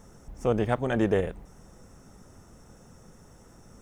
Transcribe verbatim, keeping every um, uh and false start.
สวัสดีครับคุณอดิเดช